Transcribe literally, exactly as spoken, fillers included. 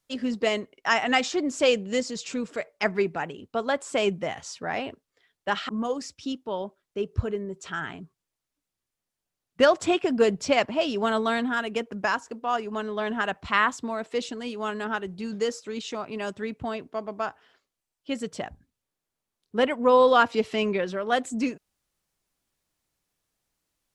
who's been, I, and I shouldn't say this is true for everybody, but let's say this, right? The most people, they put in the time. They'll take a good tip. Hey, you want to learn how to get the basketball? You want to learn how to pass more efficiently? You want to know how to do this three short, you know, three point, blah, blah, blah. Here's a tip. Let it roll off your fingers, or let's do